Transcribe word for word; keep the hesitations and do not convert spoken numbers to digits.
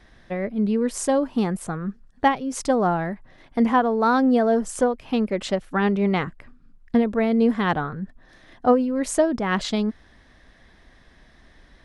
and you were so handsome, that you still are, and had a long yellow silk handkerchief round your neck, and a brand new hat on. Oh, you were so dashing.